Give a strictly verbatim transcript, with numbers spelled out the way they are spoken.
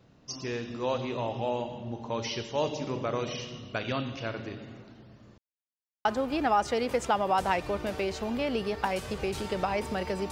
که گاهی آقا مکاشفاتی رو براش بیان کرده. जोगी Nawaz Sharif Islamabad high court में पेश होंगे। लीगी कायद की पेशी के बायस मरकजी